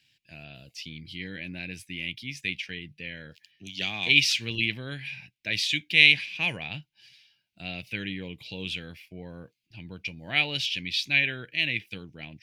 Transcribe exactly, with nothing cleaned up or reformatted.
uh, team here, and that is the Yankees. They trade their yeah. ace reliever, Daisuke Hara, a thirty-year-old closer, for Humberto Morales, Jimmy Snyder, and a third-round